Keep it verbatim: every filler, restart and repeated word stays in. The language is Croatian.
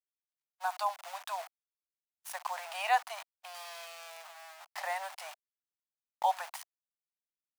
na tom putu se korigirati i krenuti opet